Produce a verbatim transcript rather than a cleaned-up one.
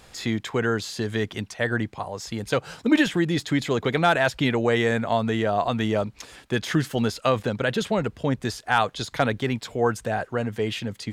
to Twitter's civic integrity policy. And so let me just read these tweets really quick. I'm not asking you to weigh in on the uh, on the um, the truthfulness of them, but I just wanted to point this out, just kind of getting towards that renovation of two